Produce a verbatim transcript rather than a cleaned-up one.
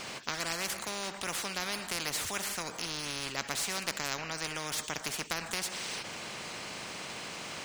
Agradezco profundamente el esfuerzo y la pasión de cada uno de los participantes